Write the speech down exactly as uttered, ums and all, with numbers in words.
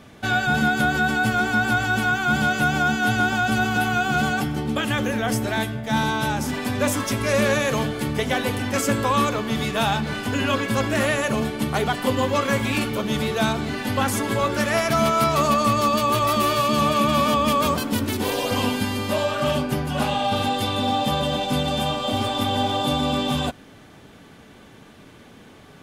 Van a abrir las trancas de su chiquero, que ya le quite ese toro, mi vida. Lo bicotero, ahí va como borreguito, mi vida, va su potrero. Toro, toro, toro.